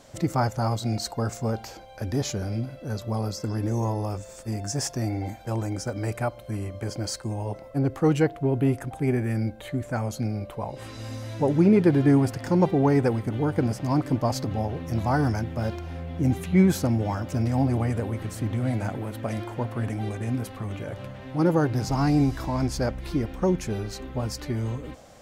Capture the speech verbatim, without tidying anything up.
fifty-five thousand square foot addition, as well as the renewal of the existing buildings that make up the business school. And the project will be completed in two thousand twelve. What we needed to do was to come up with a way that we could work in this non-combustible environment, but infuse some warmth, and the only way that we could see doing that was by incorporating wood in this project. One of our design concept key approaches was to